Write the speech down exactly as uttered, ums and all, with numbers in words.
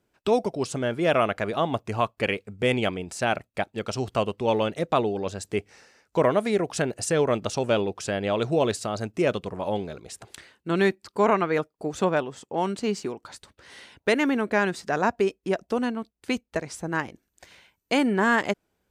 Toukokuussa meidän vieraana kävi ammattihakkeri Benjamin Särkkä, joka suhtautui tuolloin epäluuloisesti koronaviruksen seurantasovellukseen ja oli huolissaan sen tietoturvaongelmista. No nyt Koronavilkku-sovellus on siis julkaistu. Benjamin on käynyt sitä läpi ja todennut Twitterissä näin. En näe, että